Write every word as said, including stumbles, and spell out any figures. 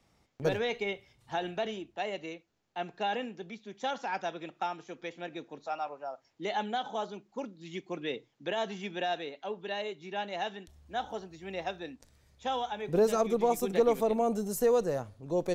برويكي هالمبري بايدي امكارن بیست و چهار ساعته بگن قامش و پیشمرگ کردستان روجا لی ام نخوازن کرد جی کرده براد جی برابه او برای جیران هفن نخوازن دشمن هفن برز عبدالباسط قالوا فرمان ضد السيوده يا جو